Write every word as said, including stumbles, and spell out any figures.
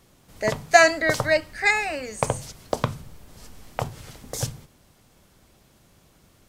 The Thunderbrick craze!